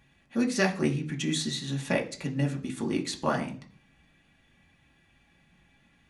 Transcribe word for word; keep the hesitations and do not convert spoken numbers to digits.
How exactly he produces his effect can never be fully explained.